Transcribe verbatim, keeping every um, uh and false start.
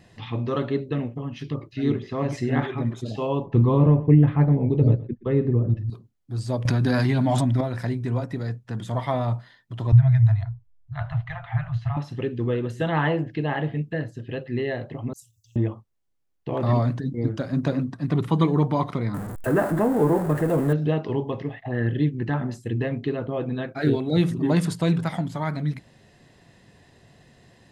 متحضرة جدا وفيها أنشطة كتير، ايوه سواء جدا سياحة، جدا بصراحه. اقتصاد، تجارة، كل حاجة موجودة بقت في دبي دلوقتي. بالظبط، ده هي معظم دول الخليج دلوقتي بقت بصراحه متقدمه جدا يعني. لا تفكيرك حلو الصراحة في سفرية دبي، بس أنا عايز كده، عارف أنت السفريات اللي هي تروح مثلا إيطاليا، تقعد اه انت انت هناك. انت انت, انت بتفضل اوروبا اكتر يعني؟ لا جو أوروبا كده، والناس بتاعت أوروبا تروح الريف بتاع أمستردام كده، تقعد هناك. ايوه، اللايف اللايف ستايل بتاعهم بصراحه جميل